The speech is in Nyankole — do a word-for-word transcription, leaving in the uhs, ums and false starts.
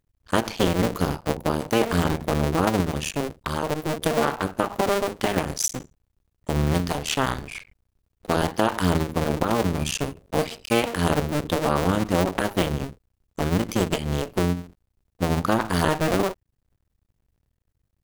hatihinuka okwate aha mukono gwa bumosho aha ruguuto rwa upper kororo terrace omu Mutanshanju. Kwata aha mukono gwa bumosho ohike aha ruguuto rwa Wampewo Avenue omu Mutiiganyiiguru. Kwonka aha biro